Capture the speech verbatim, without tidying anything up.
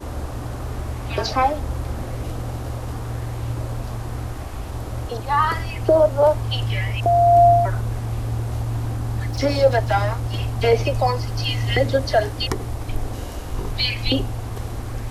ใช่अच्छा ये बताओ कि ऐसी कौन सी चीज है जो चलती फिर भी